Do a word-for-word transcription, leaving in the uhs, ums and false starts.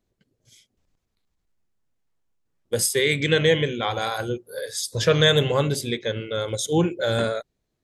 بس ايه، جينا نعمل على على- استشرنا يعني المهندس اللي كان مسؤول.